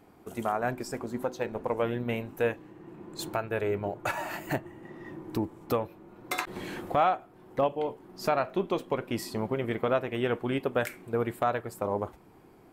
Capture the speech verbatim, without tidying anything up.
ottimale, anche se così facendo probabilmente spanderemo tutto. Qua dopo sarà tutto sporchissimo, quindi vi ricordate che ieri ho pulito? Beh, devo rifare questa roba.